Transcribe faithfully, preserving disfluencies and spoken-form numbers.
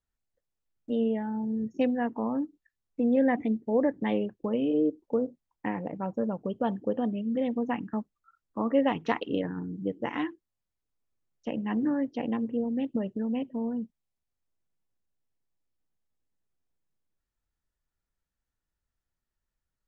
Thì ờ, xem ra có, hình như là thành phố đợt này cuối cuối à lại vào rơi vào cuối tuần, cuối tuần thì không biết em có rảnh không, có cái giải chạy ờ, Việt dã, chạy ngắn thôi, chạy năm ki lô mét mười ki lô mét thôi.